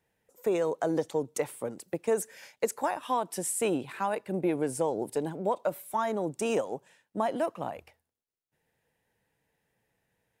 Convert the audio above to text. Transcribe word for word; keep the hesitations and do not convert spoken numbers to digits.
feel a little different, because it's quite hard to see how it can be resolved and what a final deal might look like.